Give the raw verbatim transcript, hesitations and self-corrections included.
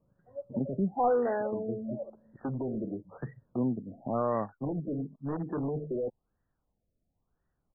ممكن اه ممكن ممكن نص